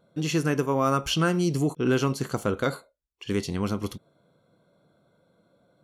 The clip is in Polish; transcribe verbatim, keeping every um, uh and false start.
będzie się znajdowała na przynajmniej dwóch leżących kafelkach. Czyli wiecie, nie można po prostu